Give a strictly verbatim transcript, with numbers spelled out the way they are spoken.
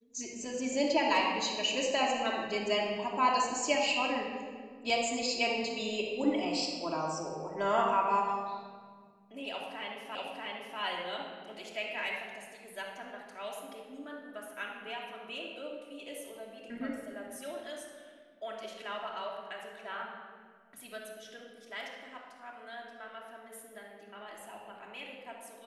Sie, Sie sind ja leibliche Geschwister, Sie haben denselben Papa, das ist ja schon jetzt nicht irgendwie unecht oder so, ne? Aber nee, auf keinen Fall, auf keinen Fall, ne? Und ich denke einfach, dass die gesagt haben, nach draußen geht niemandem was an, wer von wem irgendwie ist oder wie die mhm. Konstellation ist. Und ich glaube auch, also klar, sie wird es bestimmt nicht leicht gehabt haben, ne? Die Mama vermissen, dann die Mama ist ja auch nach Amerika zurück.